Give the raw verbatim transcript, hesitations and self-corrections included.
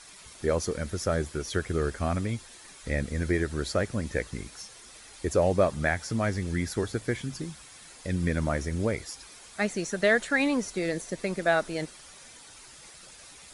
They also emphasize the circular economy and innovative recycling techniques. It's all about maximizing resource efficiency and minimizing waste. I see. So they're training students to think about the